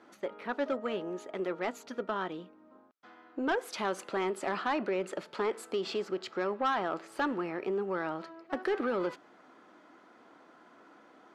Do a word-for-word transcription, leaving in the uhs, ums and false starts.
that cover the wings and the rest of the body. Most houseplants are hybrids of plant species which grow wild somewhere in the world. A good rule of